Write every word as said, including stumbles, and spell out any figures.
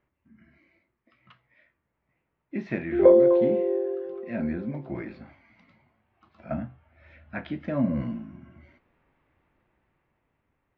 E se ele joga aqui, é a mesma coisa, tá? Aqui tem um...